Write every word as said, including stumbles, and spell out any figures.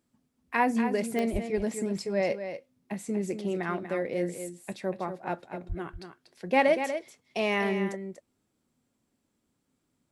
as you as listen, listen, if you're listening, if you're listening to, it, to it as soon as, as, it, came it came out, there is, is a trope off up, up, not, not forget, forget it. it. And, and